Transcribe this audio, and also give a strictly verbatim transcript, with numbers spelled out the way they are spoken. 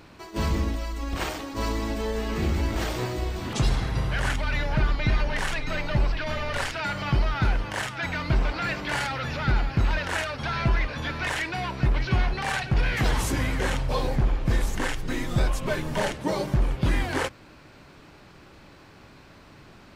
Make more growth.